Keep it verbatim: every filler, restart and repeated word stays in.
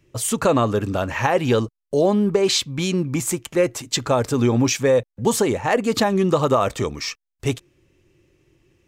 Su kanallarından her yıl on beş bin bisiklet çıkartılıyormuş ve bu sayı her geçen gün daha da artıyormuş. Peki